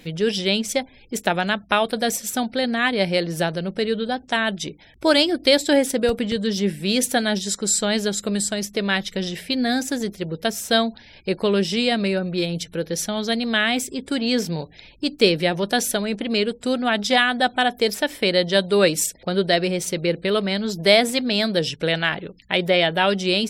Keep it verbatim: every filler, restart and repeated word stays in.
de urgência estava na pauta da sessão plenária realizada no período da tarde. Porém, o texto recebeu pedidos de vista nas discussões das comissões temáticas de Finanças e Tributação, Ecologia, Meio Ambiente e Proteção aos Animais e Turismo, e teve a votação em primeiro turno adiada para terça-feira, dia dois, quando deve receber pelo menos dez emendas de plenário. A ideia da audiência